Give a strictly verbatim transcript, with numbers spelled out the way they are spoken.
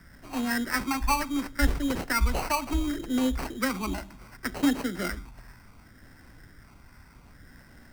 And as my colleague Miz Presley established, Celgene makes Revlimid, a cancer drug.